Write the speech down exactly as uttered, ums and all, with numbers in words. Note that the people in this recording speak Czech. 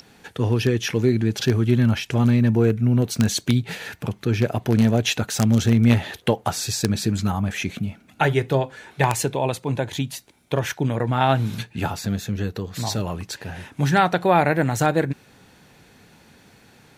toho, že je člověk dvě, tři hodiny naštvaný nebo jednu noc nespí, protože a poněvadž, tak samozřejmě to asi si myslím známe všichni. A je to, dá se to alespoň tak říct, trošku normální? Já si myslím, že je to zcela no. lidské. Možná taková rada na závěr.